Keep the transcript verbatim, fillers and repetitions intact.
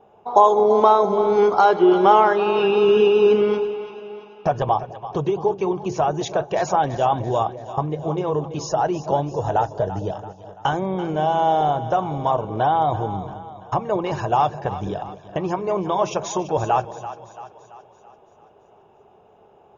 क़ौमहुम अजमईन। तर्जमा, तो देखो कि उनकी साजिश का कैसा अंजाम हुआ, हमने उन्हें और उनकी सारी कौम को हलाक कर दिया। अन्ना दम्मरनाहुम, हमने उन्हें हलाक कर दिया, यानी हमने उन नौ शख्सों को हलाक